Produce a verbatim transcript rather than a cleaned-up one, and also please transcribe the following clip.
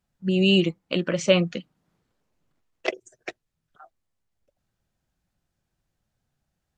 vivir el presente.